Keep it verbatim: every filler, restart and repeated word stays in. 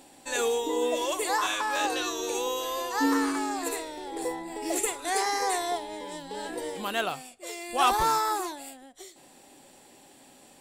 Manella, what happened?